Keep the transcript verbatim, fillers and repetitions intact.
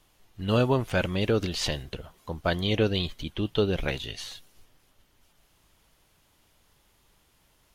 Nuevo enfermero del centro, compañero de instituto de Reyes.